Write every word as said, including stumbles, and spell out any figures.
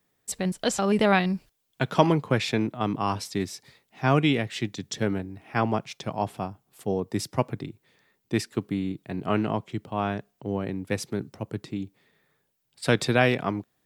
participants are solely their own. A common question I'm asked is, how do you actually determine how much to offer for this property? This could be an owner-occupier or investment property. So today I'm